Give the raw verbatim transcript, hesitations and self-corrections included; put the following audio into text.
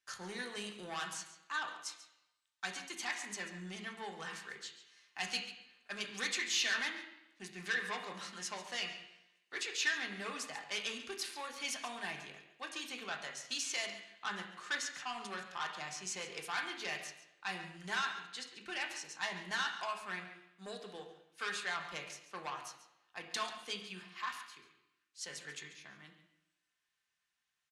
clearly wants out. I think the Texans have minimal leverage. I think, I mean, Richard Sherman, who's been very vocal about this whole thing, Richard Sherman knows that, and he puts forth his own idea. What do you think about this? He said on the Chris Collinsworth podcast, he said, if I'm the Jets, I am not, just he put emphasis, I am not offering multiple first-round picks for Watson. I don't think you have to, says Richard Sherman.